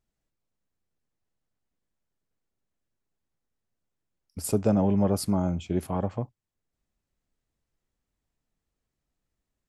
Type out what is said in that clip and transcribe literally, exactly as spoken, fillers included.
تصدق انا اول مره اسمع عن شريف عرفة.